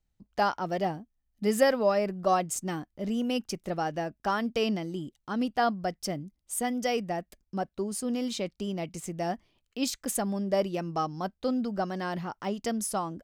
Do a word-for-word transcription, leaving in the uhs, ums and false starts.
ಗುಪ್ತಾ ಅವರ reservoir ಡಾಗ್ಸ್‌ನ remake ಚಿತ್ರವಾದ ಕಾಂಟೆ-ನಲ್ಲಿ Amitabh Bachchan, Sanjay Dutt ಮತ್ತು ಸುನಿಲ್ ಶೆಟ್ಟಿ ನಟಿಸಿದ ಇಷ್ಕ್ ಸಮುಂದರ್ ಎಂಬ ಮತ್ತೊಂದು ಗಮನಾರ್ಹ ಐಟಂ ಸಾಂಗ್